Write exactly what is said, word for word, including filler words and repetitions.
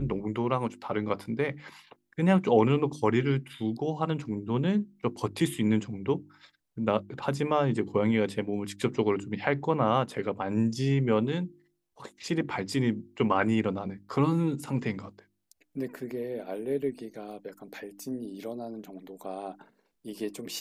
농도랑은 좀 다른 것 같은데 그냥 좀 어느 정도 거리를 두고 하는 정도는 좀 버틸 수 있는 정도? 나, 하지만 이제 고양이가 제 몸을 직접적으로 좀 핥거나 제가 만지면은 확실히 발진이 좀 많이 일어나는 그런 상태인 것 같아요. 근데 그게 알레르기가 약간 발진이 일어나는 정도가 이게 좀